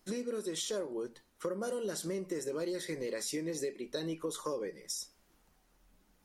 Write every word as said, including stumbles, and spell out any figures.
Los libros de Sherwood formaron las mentes de varias generaciones de británicos jóvenes.